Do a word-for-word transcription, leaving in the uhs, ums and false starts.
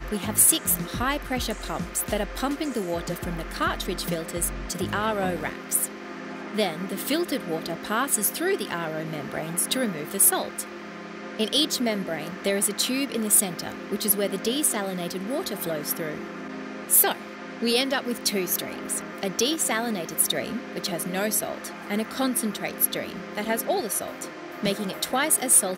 We have six high-pressure pumps that are pumping the water from the cartridge filters to the R O racks. Then the filtered water passes through the R O membranes to remove the salt. In each membrane, there is a tube in the centre, which is where the desalinated water flows through. So, we end up with two streams, a desalinated stream, which has no salt, and a concentrate stream that has all the salt, making it twice as salty